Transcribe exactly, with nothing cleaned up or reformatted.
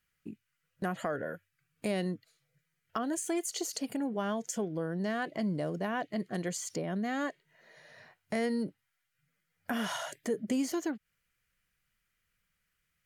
not harder. And honestly, it's just taken a while to learn that and know that and understand that. And uh, th- these are the